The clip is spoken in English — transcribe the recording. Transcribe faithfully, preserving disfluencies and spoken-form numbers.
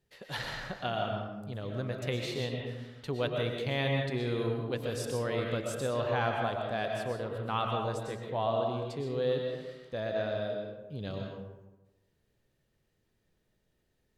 um, you know, limitation to what they can do with a story, but still have like that sort of novelistic quality to it that, uh, you know,